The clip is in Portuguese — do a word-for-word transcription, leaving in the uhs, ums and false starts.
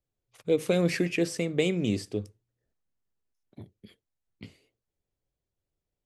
Foi, foi um chute assim bem misto.